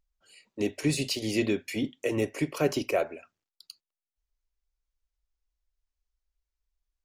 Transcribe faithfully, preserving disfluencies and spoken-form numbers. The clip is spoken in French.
n'est plus utilisée depuis et n'est plus praticable.